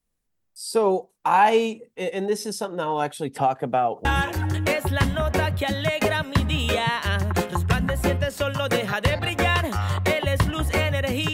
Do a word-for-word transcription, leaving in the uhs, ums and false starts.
So I, and this is something I'll actually talk about. Es la nota que alegra mi día. Resplandeciente solo deja de brillar. Él es luz, energía.